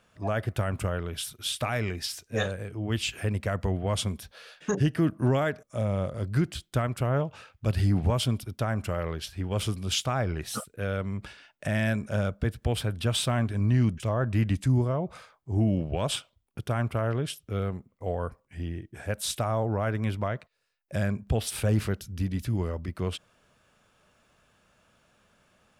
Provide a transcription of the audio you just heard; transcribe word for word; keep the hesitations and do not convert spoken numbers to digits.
like a time trialist, stylist, yeah. uh, which Henny Kuiper wasn't. He could write uh, a good time trial, but he wasn't a time trialist. He wasn't a stylist. Um, and uh, Peter Post had just signed a new star, Didi Touro, who was a time trialist, um, or he had style riding his bike. And Post favored Didi Touro because